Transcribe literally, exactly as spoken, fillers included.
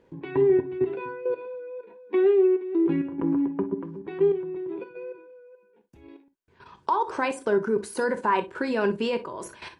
All Chrysler Group certified pre-owned vehicles